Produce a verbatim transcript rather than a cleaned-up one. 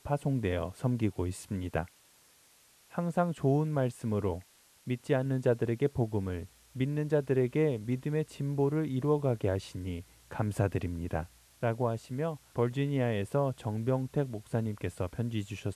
파송되어 섬기고 있습니다. 항상 좋은 말씀으로 믿지 않는 자들에게 복음을, 믿는 자들에게 믿음의 진보를 이루어가게 하시니 감사드립니다. 라고 하시며 버지니아에서 정병택 목사님께서 편지 주셨습니다.